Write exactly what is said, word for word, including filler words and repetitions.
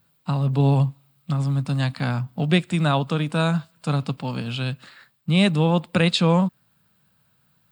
alebo nazveme to nejaká objektívna autorita, ktorá to povie, že nie je dôvod, prečo